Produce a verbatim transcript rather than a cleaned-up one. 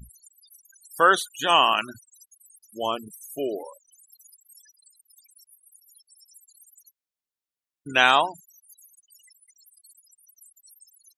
First John one four. Now,